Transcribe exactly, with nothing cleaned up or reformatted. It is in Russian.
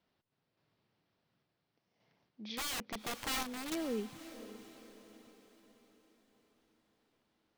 джой ты такой милый